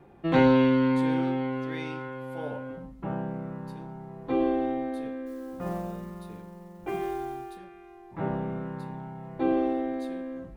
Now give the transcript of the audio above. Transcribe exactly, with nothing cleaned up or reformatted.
Two, three, four. Two, two, two, two, two, two.